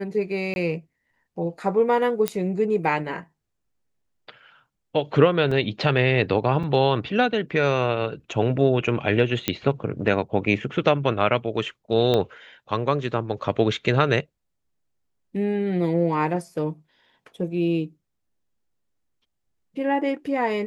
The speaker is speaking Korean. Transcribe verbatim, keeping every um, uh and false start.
되게 어, 가볼 만한 곳이 은근히 많아. 어, 그러면은 이참에 너가 한번 필라델피아 정보 좀 알려줄 수 있어? 그럼 내가 거기 숙소도 한번 알아보고 싶고, 관광지도 한번 가보고 싶긴 하네. 음, 어, 알았어. 저기 필라델피아에는